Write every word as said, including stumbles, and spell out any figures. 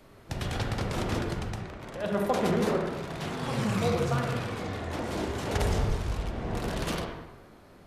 There's no fucking room for it. Fucking all the time.